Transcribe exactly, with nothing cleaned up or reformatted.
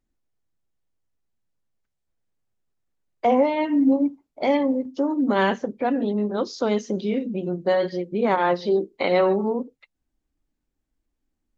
É muito, é muito massa para mim. Meu sonho assim, de vida, de viagem, é o